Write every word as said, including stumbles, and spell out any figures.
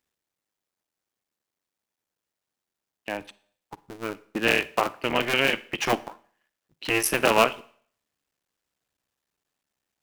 Gerçekten çok hızlı. Bir de baktığıma göre birçok kilise de var.